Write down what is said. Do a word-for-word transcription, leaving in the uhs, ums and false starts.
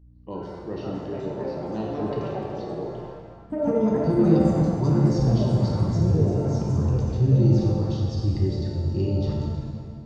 Oh, Russian paper ball, not vintage basketball. Activity offers one of the special responsibilities, offering opportunities for Russian speakers to engage